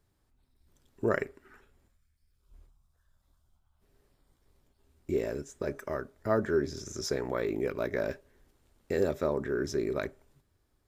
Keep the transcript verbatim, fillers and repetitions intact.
Right. Yeah, it's like our our jerseys is the same way. You can get like a N F L jersey, like